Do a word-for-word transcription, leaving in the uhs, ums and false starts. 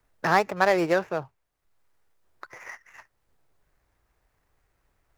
Ay, qué maravilloso.